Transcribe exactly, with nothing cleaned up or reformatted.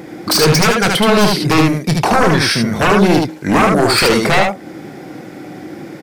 Es enthält natürlich den ikonischen Holy Logo Shaker,